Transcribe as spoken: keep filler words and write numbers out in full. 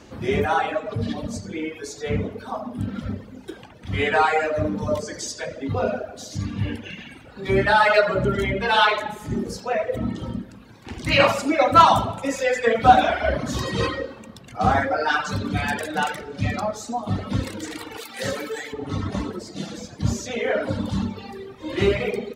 Did I ever once believe this day would come? Did I ever once expect the worst? Did I ever dream that I could feel this way? Dios mío, no! This is the first! I'm a Latin man and Latin men are smart. Everything was sincere.